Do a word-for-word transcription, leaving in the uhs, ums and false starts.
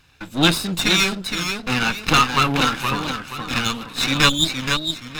I've listened to you, and I've got my word for it. And I'm, you know, you know,